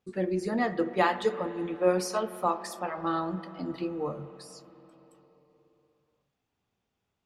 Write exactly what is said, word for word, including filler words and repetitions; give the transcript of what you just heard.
Supervisione al doppiaggio con Universal, Fox, Paramount e DreamWorks.